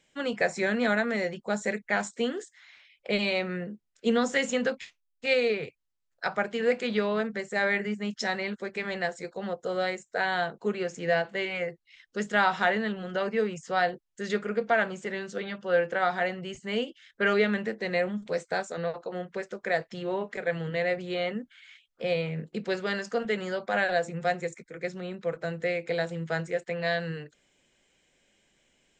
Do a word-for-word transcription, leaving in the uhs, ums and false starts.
comunicación y ahora me dedico a hacer castings. em, y no sé, siento que a partir de que yo empecé a ver Disney Channel fue que me nació como toda esta curiosidad de pues trabajar en el mundo audiovisual. Entonces yo creo que para mí sería un sueño poder trabajar en Disney, pero obviamente tener un puestazo, ¿no? Como un puesto creativo que remunere bien. Eh, y pues bueno, es contenido para las infancias, que creo que es muy importante que las infancias tengan